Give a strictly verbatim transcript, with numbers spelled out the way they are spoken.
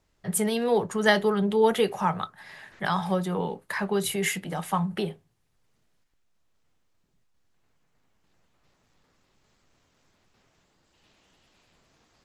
记得因为我住在多伦多这块儿嘛，然后就开过去是比较方便。